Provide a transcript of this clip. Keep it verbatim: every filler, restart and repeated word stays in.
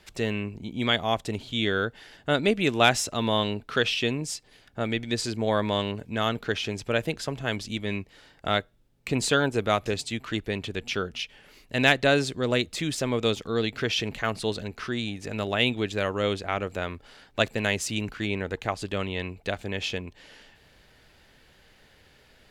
often, you might often hear, uh, maybe less among Christians, uh, maybe this is more among non-Christians, but I think sometimes even uh, concerns about this do creep into the church. And that does relate to some of those early Christian councils and creeds and the language that arose out of them, like the Nicene Creed or the Chalcedonian definition.